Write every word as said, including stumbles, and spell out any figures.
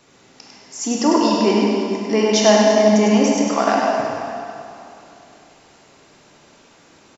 Sito Ipin, Lin Chen and Denis D'Cotta.